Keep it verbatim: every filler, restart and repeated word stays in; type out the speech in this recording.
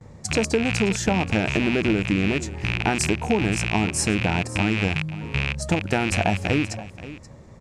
It's just a little sharper in the middle of the image, and the corners aren't so bad either. Stop down to F eight.